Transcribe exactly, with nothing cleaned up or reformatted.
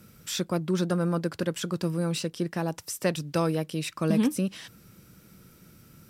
przykład duże domy mody, które przygotowują się kilka lat wstecz do jakiejś kolekcji. Mhm.